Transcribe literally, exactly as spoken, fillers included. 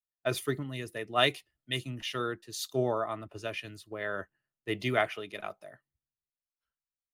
as frequently as they'd like, making sure to score on the possessions where they do actually get out there.